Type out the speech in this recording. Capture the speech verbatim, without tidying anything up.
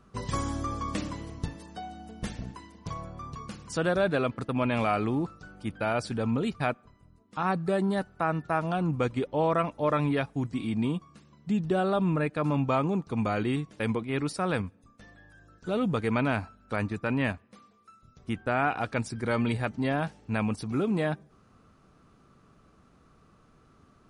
Saudara, dalam pertemuan yang lalu, kita sudah melihat adanya tantangan bagi orang-orang Yahudi ini di dalam mereka membangun kembali tembok Yerusalem. Lalu bagaimana kelanjutannya? Kita akan segera melihatnya, namun sebelumnya,